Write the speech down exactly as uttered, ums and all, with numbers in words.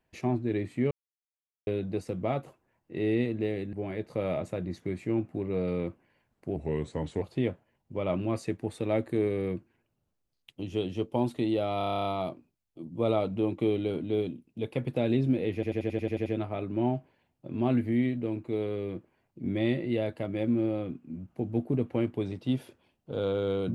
chances de réussir, euh, de se battre et les, ils vont être à sa disposition pour, euh, pour euh, s'en sortir. Voilà, moi, c'est pour cela que je, je pense qu'il y a, voilà, donc euh, le, le, le capitalisme est gé- gé- gé- gé- généralement mal vu, donc, euh, mais il y a quand même euh, pour beaucoup de points positifs. euh,